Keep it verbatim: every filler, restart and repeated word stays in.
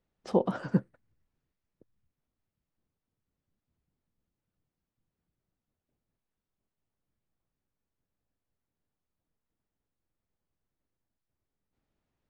错。